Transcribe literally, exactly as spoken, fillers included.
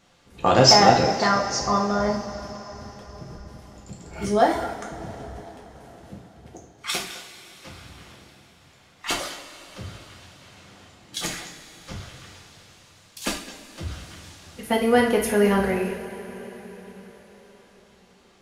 Oh, that's Cat that accounts online. Is what? If anyone gets really hungry,